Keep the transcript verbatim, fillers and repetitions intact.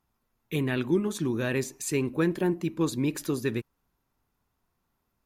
En algunos lugares se encuentran tipos mixtos de vegetación.